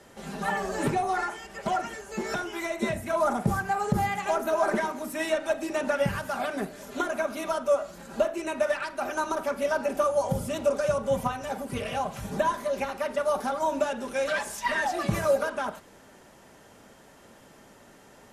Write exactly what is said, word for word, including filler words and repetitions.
بدينا دبيعة حنا مركب كي بعض بدينا دبيعة حنا مركب كي لا درت وصيدر كي يضيفنا كوكي عيار داخل كجبا كلهم بعد كي ماشي كيلو وقدر